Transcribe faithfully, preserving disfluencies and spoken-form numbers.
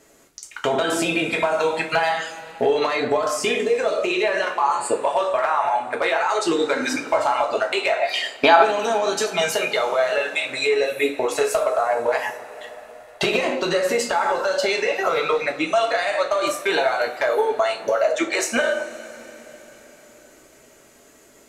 Total seat इनके पास देखो कितना है, ओ माय गॉड सीट देख रहे हो तेरह हजार पाँच सौ, बहुत बड़ा अमाउंट है भाई, आराम से लोगों को एडमिशन परेशान मत होना, ठीक है। यहाँ पे उन्होंने बहुत अच्छे से मेंशन किया हुआ है, एलएलबी बीएलएलबी कोर्सेज सब बताया हुआ है, ठीक है। तो जैसे स्टार्ट होता है, अच्छा ये देख रहे हो इन लोग ने विमल का है बताओ इस पे लगा रखा है, ओ माय गॉड एजुकेशनल